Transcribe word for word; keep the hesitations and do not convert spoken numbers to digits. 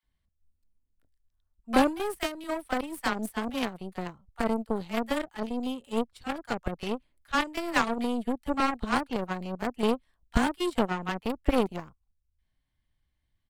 બંને સૈન્યો ફરી સામસામે આવી ગયા, પરંતુ હૈદર અલીની એક છળકપટે ખાંડે રાવને યુદ્ધમાં ભાગ લેવાને બદલે ભાગી જવા માટે પ્રેર્યા.